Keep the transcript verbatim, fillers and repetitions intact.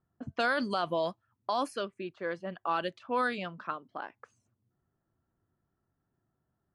The third level also features an auditorium complex.